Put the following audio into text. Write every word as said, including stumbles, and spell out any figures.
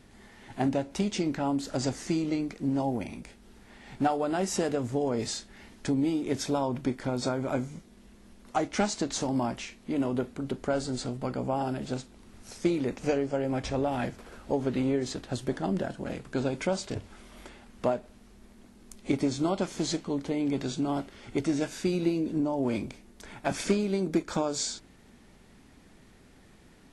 And that teaching comes as a feeling, knowing. Now when I said a voice, to me it's loud because I've, I've I trust it so much, you know, the, the presence of Bhagavan. I just feel it very, very much alive. Over the years it has become that way because I trust it. But it is not a physical thing, it is not, it is a feeling, knowing. A feeling because